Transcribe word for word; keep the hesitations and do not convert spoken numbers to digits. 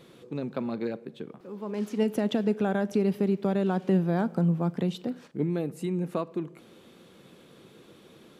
Spunem cam agrea pe ceva. Vă mențineți acea declarație referitoare la T V A, că nu va crește? Îmi mențin faptul că